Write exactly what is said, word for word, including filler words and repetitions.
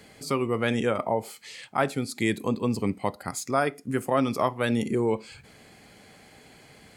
darüber, wenn ihr auf iTunes geht und unseren Podcast liked. Wir freuen uns auch, wenn ihr